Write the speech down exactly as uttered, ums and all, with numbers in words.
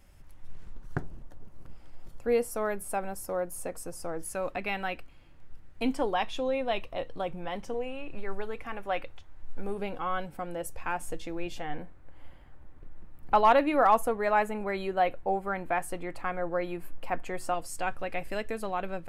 Three of Swords, Seven of Swords, Six of Swords. So again, like intellectually, like like mentally, you're really kind of like moving on from this past situation. A lot of you are also realizing where you like over invested your time or where you've kept yourself stuck. Like I feel like there's a lot of